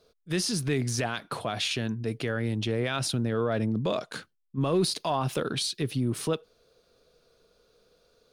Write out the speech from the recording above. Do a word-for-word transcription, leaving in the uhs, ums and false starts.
This is the exact question that Gary and Jay asked when they were writing the book. Most authors, if you flip